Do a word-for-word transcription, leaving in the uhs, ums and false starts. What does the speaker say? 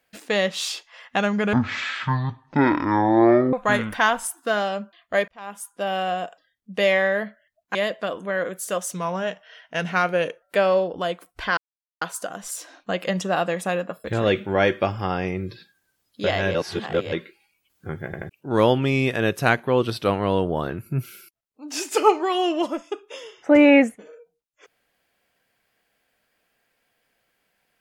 fish, and I'm gonna shoot the arrow right past the right past the bear, but where it would still smell it, and have it go like past us, like into the other side of the fish. Yeah, like right behind. The yeah, head. Yeah, just yeah, yeah. Like okay. Roll me an attack roll. Just don't roll a one. Just don't roll a one, please.